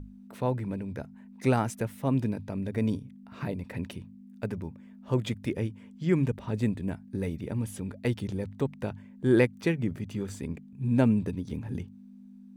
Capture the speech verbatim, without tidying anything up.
ꯐꯥꯎꯒꯤ ꯃꯅꯨꯡꯗ ꯀ꯭ꯂꯥꯁꯇ ꯐꯝꯗꯨꯅ ꯇꯝꯂꯒꯅꯤ ꯍꯥꯏꯅ ꯈꯟꯈꯤ, ꯑꯗꯨꯕꯨ ꯍꯧꯖꯤꯛꯇꯤ ꯑꯩ ꯌꯨꯝꯗ ꯐꯥꯖꯤꯟꯗꯨꯅ ꯂꯩꯔꯤ ꯑꯃꯁꯨꯡ ꯑꯩꯒꯤ ꯂꯦꯞꯇꯣꯞꯇ ꯂꯦꯛꯆꯔꯒꯤ ꯚꯤꯗꯤꯑꯣꯁꯤꯡ ꯅꯝꯗꯅ ꯌꯦꯡꯍꯜꯂꯤ꯫